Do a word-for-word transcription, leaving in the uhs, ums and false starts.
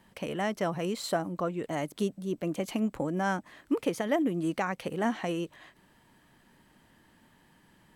期咧就喺上個月誒結業並且清盤啦。咁其實咧聯誼假期咧係